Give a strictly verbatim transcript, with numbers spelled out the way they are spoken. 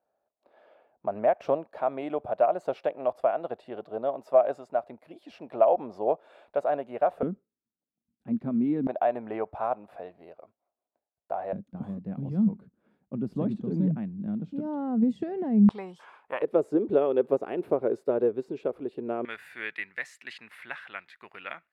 Man merkt schon, Camelopardalis, da stecken noch zwei andere Tiere drin. Und zwar ist es nach dem griechischen Glauben so, dass eine Giraffe ein Kamel mit einem Leopardenfell wäre. Daher, daher der Ausdruck. Ja. Und es leuchtet irgendwie ein. Ja, das stimmt. Ja, wie schön eigentlich. Ja, etwas simpler und etwas einfacher ist da der wissenschaftliche Name für den westlichen Flachlandgorilla.